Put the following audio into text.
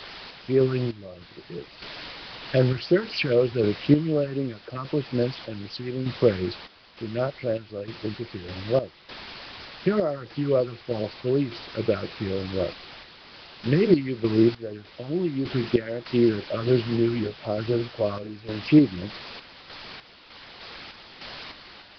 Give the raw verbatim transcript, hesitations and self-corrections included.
healing love is. And research shows that accumulating accomplishments and receiving praise do not translate into feeling love. Here are a few other false beliefs about feeling love. Maybe you believe that if only you could guarantee that others knew your positive qualities and achievements,